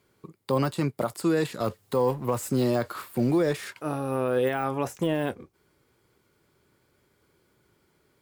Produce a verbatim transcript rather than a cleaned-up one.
to, na čem pracuješ a to vlastně, jak funguješ? Uh, já vlastně